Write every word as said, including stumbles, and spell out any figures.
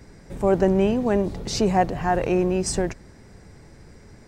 For the knee, when she had had a knee surgery,